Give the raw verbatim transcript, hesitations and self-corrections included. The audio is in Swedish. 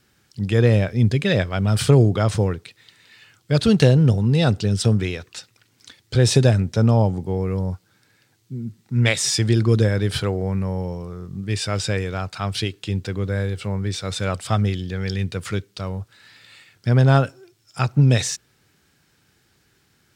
grä, inte gräva, men fråga folk. Och jag tror inte det är någon egentligen som vet. Presidenten avgår och Messi vill gå därifrån och vissa säger att han fick inte gå därifrån. Vissa säger att familjen vill inte flytta. Och, men jag menar att Messi